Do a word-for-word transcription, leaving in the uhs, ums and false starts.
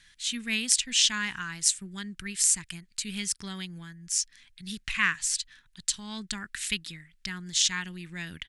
She raised her shy eyes for one brief second to his glowing ones, and he passed, a tall, dark figure, down the shadowy road.